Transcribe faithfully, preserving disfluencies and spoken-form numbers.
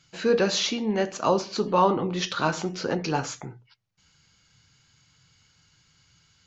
dafür, das Schienennetz auszubauen, um die Straßen zu entlasten.